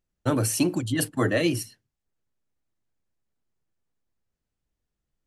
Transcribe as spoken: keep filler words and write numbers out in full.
Caramba, cinco dias por dez?